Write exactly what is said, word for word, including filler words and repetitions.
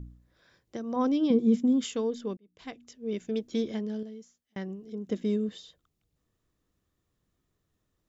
The morning and evening shows will be packed with meaty analysis and interviews.